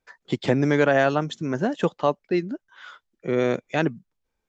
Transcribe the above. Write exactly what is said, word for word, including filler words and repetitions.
Ki kendime göre ayarlamıştım mesela. Çok tatlıydı. Ee, yani